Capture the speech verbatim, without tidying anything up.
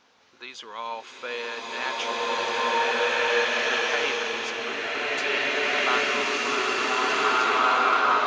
These are all fed naturally. Havens movement by